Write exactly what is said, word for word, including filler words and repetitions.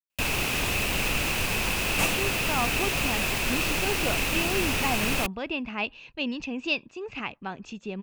Podcast 同时搜索 V O E 外文广播电台，为您呈现精彩往期节目。